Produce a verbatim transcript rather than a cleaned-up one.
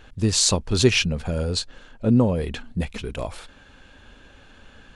This supposition of hers annoyed Nekhludoff.